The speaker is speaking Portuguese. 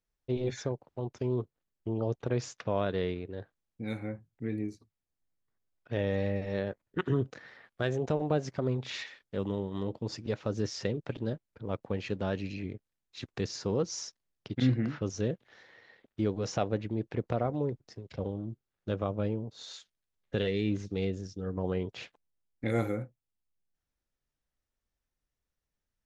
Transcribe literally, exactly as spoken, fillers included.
Esse eu conto em, em outra história aí, né? Aham, beleza. É... Mas então, basicamente, eu não, não conseguia fazer sempre, né? Pela quantidade de, de pessoas que tinha que Uhum. fazer. E eu gostava de me preparar muito. Então, levava aí uns três meses normalmente. Aham.